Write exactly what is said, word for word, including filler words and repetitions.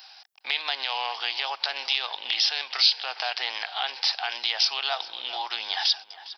behin baino gehiagotan dio gizonen prostataren antz handia zuela guruinaz.